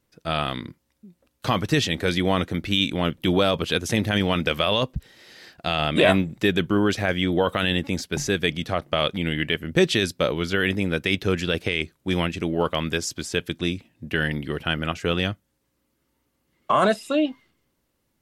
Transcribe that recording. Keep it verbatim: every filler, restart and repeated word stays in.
um, competition because you want to compete, you want to do well, but at the same time you want to develop. Um, yeah. And did the Brewers have you work on anything specific? You talked about, you know, your different pitches, but was there anything that they told you like, hey, we want you to work on this specifically during your time in Australia? Honestly,